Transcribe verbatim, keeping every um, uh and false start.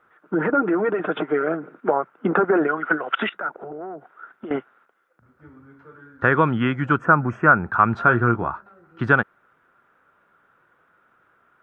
해당 내용에 대해서 지금 뭐 인터뷰할 내용이 별로 없으시다고. 예. 대검 예규조차 무시한 감찰 결과 기자는